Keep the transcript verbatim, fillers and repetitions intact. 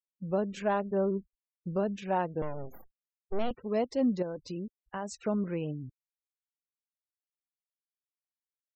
Bedraggle, bedraggle. Make wet and dirty, as from rain.